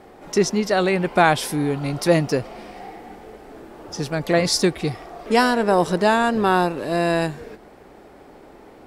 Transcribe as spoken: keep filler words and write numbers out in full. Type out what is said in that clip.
Het is niet alleen de paasvuren in Twente. Het is maar een klein stukje. Jaren wel gedaan, maar uh,